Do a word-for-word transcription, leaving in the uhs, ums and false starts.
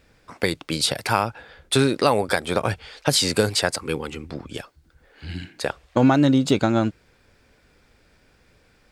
长辈比起来，他就是让我感觉到，哎、欸，他其实跟其他长辈完全不一样。嗯，这样我蛮能理解刚刚